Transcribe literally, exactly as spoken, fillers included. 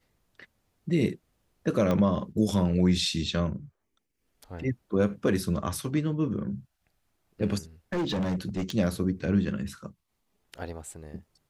で、だからまあ、ご飯美味しいじゃん。はい。えっと、やっぱりその遊びの部分、やっぱ、うん。タイじゃないとできない遊びってあるじゃないですか。ありますね。